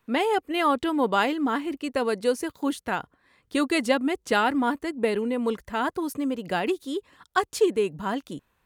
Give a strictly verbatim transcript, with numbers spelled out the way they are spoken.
میں اپنے آٹوموبائل ماہر کی توجہ سے خوش تھا کیونکہ جب میں چار ماہ تک بیرون ملک تھا تو اس نے میری گاڑی کی اچھی دیکھ بھال کی۔